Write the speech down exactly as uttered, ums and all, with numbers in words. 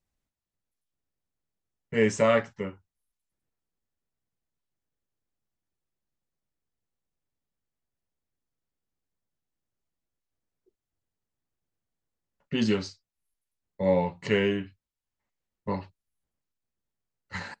Exacto. Pillos. Ok. Oh.